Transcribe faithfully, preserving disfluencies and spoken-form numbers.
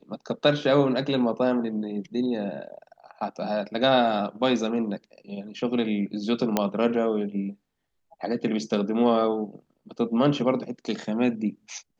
ما تكترش قوي من اكل المطاعم، لان الدنيا هت- هتلاقيها بايظه منك. يعني شغل الزيوت المهدرجه والحاجات اللي بيستخدموها، وما تضمنش برضه حته الخامات دي.